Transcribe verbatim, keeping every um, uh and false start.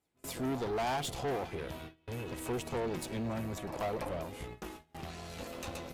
through the last hole here, the first hole that's in line with your pilot valve.